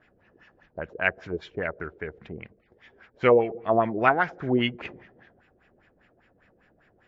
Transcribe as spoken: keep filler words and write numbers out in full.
That's Exodus chapter fifteen. So um, last week,